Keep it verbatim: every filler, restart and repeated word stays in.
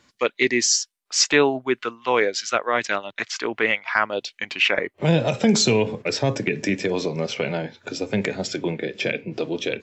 but it is still with the lawyers. Is that right, Alan? It's still being hammered into shape. I think so. It's hard to get details on this right now because I think it has to go and get checked and double checked.